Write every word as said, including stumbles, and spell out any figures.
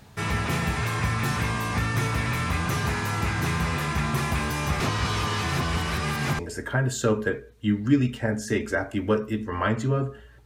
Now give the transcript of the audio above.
It's the kind of soap that you really can't say exactly what it reminds you of,